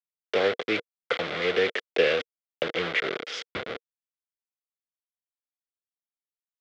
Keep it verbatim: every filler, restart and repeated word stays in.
darkly comedic deaths and injuries.